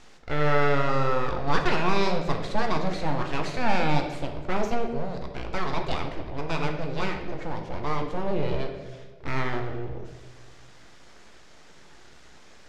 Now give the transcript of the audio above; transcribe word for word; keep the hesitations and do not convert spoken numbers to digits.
嗯，我反正怎么说呢，就是我还是挺欢欣鼓舞的吧，但我的点可能跟大家不一样，就是我觉得终于，嗯。